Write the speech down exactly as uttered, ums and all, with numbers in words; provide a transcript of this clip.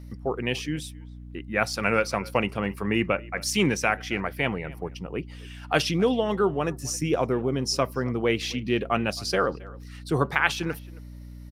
important issues. Yes, and I know that sounds funny coming from me, but I've seen this actually in my family, unfortunately. Uh, she no longer wanted to see other women suffering the way she did unnecessarily. So her passion